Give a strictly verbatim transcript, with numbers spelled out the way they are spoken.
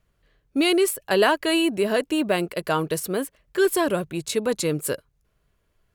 میٲنِس عِلاقایی دِہاتی بیٚنٛک اکاونٹَس منٛز کۭژاہ رۄپیہِ چھِ بچیمٕژ؟